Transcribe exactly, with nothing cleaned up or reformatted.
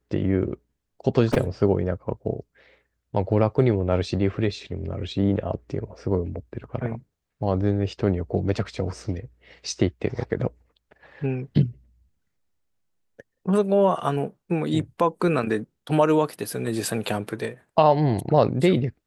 っていうこと自体もすごいなんかこう、まあ娯楽にもなるし、リフレッシュにもなるし、いいなっていうのはすごい思ってるから、はい、まあ全然人にはこうめちゃくちゃおすすめしていってるんだけど。うん。そこは、あの、もう一泊なんで泊まるわけですよね、実際にキャンプで。あ、うん。まあ、デイで